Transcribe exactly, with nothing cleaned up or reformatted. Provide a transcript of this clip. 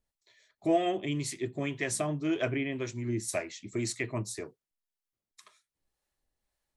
com, com a intenção de abrir em dois mil e seis, e foi isso que aconteceu.